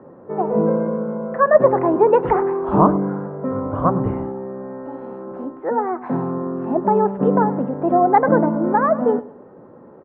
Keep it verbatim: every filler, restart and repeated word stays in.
彼女とかいるんですか？は？なんで？実は先輩を好きだって言ってる女の子がいます。